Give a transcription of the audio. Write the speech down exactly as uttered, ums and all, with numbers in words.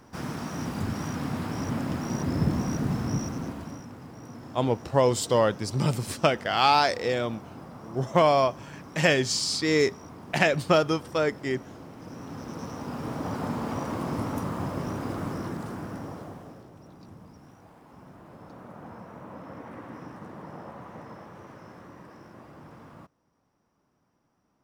I'm a pro star at this motherfucker. I am raw as shit at motherfucking.